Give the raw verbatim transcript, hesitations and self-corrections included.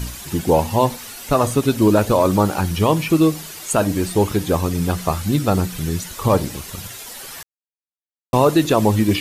اردوگاه‌ها توسط دولت آلمان انجام شد و صلیب سرخ جهانی نفهمید و نتونست کاری بکنه. اتحاد جماهیر